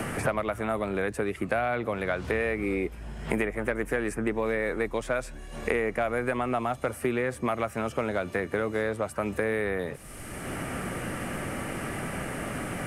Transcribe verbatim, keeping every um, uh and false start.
está más relacionado con el derecho digital, con Legaltech y inteligencia artificial y este tipo de, de cosas, eh, cada vez demanda más perfiles más relacionados con Legaltech. Creo que es bastante